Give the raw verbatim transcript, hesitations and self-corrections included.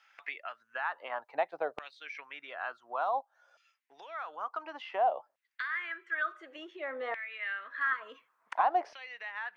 copy of that and connect with her across social media as well. Laura, welcome to the show. I am thrilled to be here, Mario. Hi. I'm excited to have